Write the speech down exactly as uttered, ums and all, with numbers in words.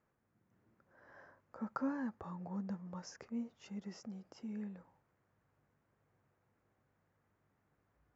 какая погода в москве через неделю